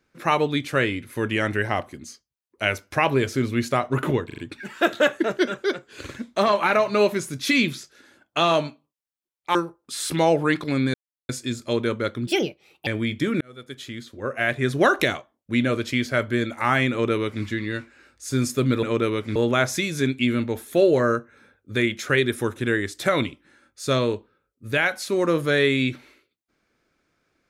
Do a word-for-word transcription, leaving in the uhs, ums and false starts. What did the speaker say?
probably trade for DeAndre Hopkins as probably as soon as we stop recording. um, I don't know if it's the Chiefs. Um, our small wrinkle in this is Odell Beckham Junior And we do know that the Chiefs were at his workout. We know the Chiefs have been eyeing Odell Beckham Junior since the middle of Odell Beckham last season, even before they traded for Kadarius Toney. So that's sort of a